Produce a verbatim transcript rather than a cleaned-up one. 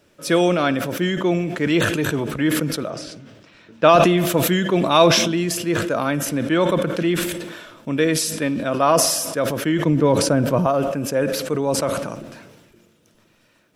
eine Verfügung gerichtlich überprüfen zu lassen. Da die Verfügung ausschließlich der einzelne Bürger betrifft und es den Erlass der Verfügung durch sein Verhalten selbst verursacht hat.